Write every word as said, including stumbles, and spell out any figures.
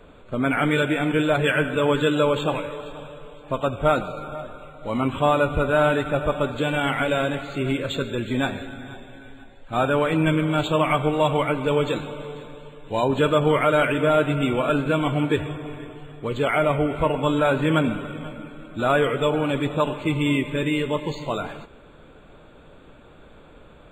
فمن عمل بأمر الله عز وجل وشرعه فقد فاز، ومن خالف ذلك فقد جنى على نفسه أشد الجناية. هذا وإن مما شرعه الله عز وجل وأوجبه على عباده وألزمهم به وجعله فرضا لازما لا يعذرون بتركه فريضة الصلاة.